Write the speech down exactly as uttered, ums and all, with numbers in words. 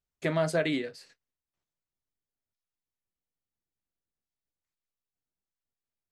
¿Qué más harías?